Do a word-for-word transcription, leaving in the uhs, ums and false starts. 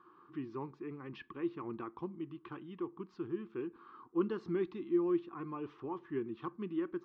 wie sonst irgendein Sprecher, und da kommt mir die K I doch gut zu Hilfe und das möchte ich euch einmal vorführen. Ich habe mir die App jetzt